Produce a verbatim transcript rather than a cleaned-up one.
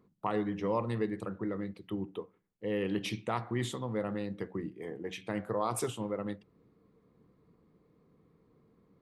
paio di giorni vedi tranquillamente tutto. E le città qui sono veramente qui, eh, le città in Croazia sono veramente